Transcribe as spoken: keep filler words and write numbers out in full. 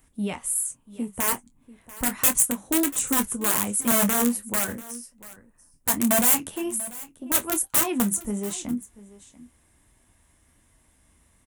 Yes, he thought, perhaps the whole truth lies in those words. But in that case, what was Ivan's position?